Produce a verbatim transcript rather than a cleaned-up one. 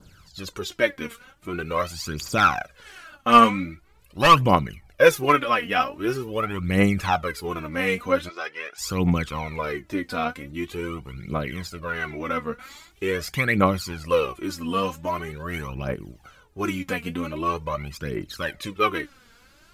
It's just perspective from the narcissist side. Um, love bombing. That's one of the, like, yo, this is one of the main topics, one of the main questions I get so much on, like, TikTok and YouTube and, like, Instagram or whatever, is, can a narcissist love? Is the love bombing real? Like, what do you think you do in the love bombing stage? Like, to, okay,